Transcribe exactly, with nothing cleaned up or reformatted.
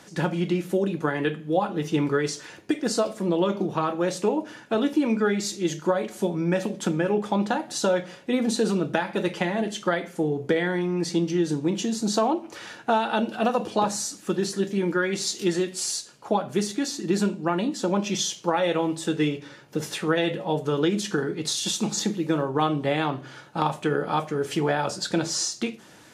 W D forty branded white lithium grease. Pick this up from the local hardware store. Uh, lithium grease is great for metal to metal contact, so it even says on the back of the can it's great for bearings, hinges and winches and so on. Uh, and another plus for this lithium grease is it's quite viscous. It isn't runny, so once you spray it onto the the thread of the lead screw, it's just not simply going to run down after after a few hours. It's going to stick.